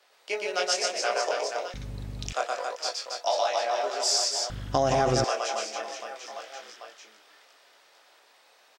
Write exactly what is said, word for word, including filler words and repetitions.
Give you nice things out of it. All I have is... All I have is...